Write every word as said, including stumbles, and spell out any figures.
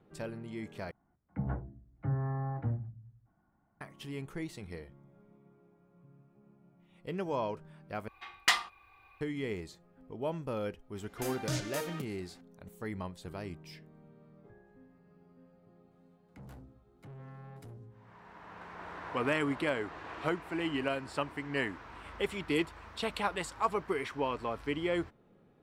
telling the U K. Actually increasing here. In the wild, they have two years, but one bird was recorded at eleven years and three months of age. Well, there we go. Hopefully you learned something new. If you did, check out this other British wildlife video